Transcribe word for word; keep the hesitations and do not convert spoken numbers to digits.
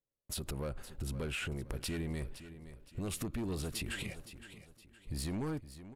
с большими потерями наступило затишье. Зимой